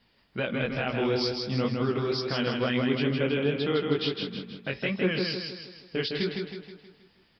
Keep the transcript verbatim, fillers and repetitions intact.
that metabolist, you know, brutalist kind of language embedded into it, which I think there's there's two